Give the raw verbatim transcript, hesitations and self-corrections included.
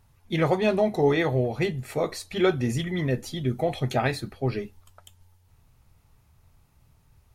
Il revient donc au héros Redd Foxx, pilote des Illuminati, de contrecarrer ce projet.